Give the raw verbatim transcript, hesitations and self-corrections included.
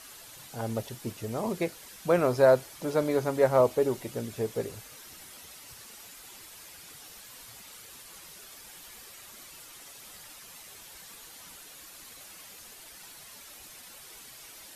A Machu Picchu, ¿no? Ok. Bueno, o sea, tus amigos han viajado a Perú, ¿qué te han dicho de Perú?